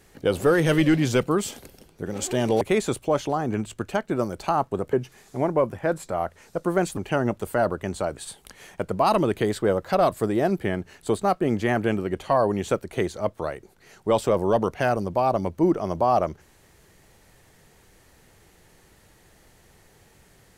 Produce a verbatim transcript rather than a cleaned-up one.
It has very heavy-duty zippers. They're going to stand alone. The case is plush-lined and it's protected on the top with a pinch and one above the headstock that prevents them tearing up the fabric inside this. At the bottom of the case, we have a cutout for the end pin, so it's not being jammed into the guitar when you set the case upright. We also have a rubber pad on the bottom, a boot on the bottom.